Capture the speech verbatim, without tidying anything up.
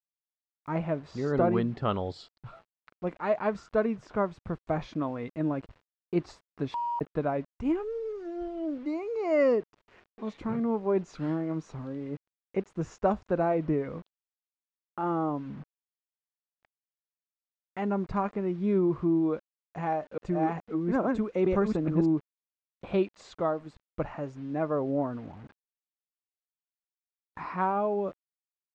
I have You're studied... You're in wind tunnels. Like, I, I've studied scarves professionally, and, like, it's the shit that I... Damn, dang it! I was trying to avoid swearing, I'm sorry. It's the stuff that I do. Um... And I'm talking to you who... Ha, to, uh, no, to a person who hates scarves but has never worn one. How